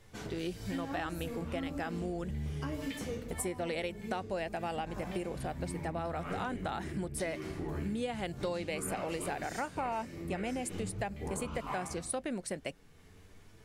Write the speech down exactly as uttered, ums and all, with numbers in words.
nopeammin kuin kenenkään muun. Et siitä oli eri tapoja tavallaan, miten piru saattoi sitä vaurautta antaa, mutta se miehen toiveissa oli saada rahaa ja menestystä. Ja sitten taas, jos sopimuksen te-